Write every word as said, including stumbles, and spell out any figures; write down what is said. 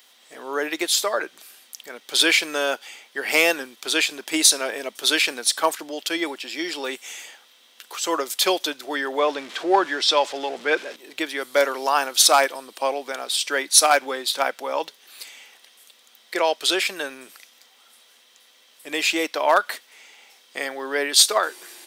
And we're ready to get started. You're going to position the, your hand and position the piece in a, in a position that's comfortable to you, which is usually sort of tilted where you're welding toward yourself a little bit. It gives you a better line of sight on the puddle than a straight sideways type weld. Get all positioned and initiate the arc, and we're ready to start.